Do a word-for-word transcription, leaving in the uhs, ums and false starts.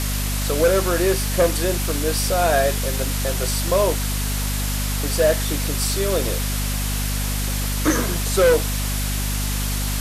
So whatever it is comes in from this side, and the, and the smoke is actually concealing it. So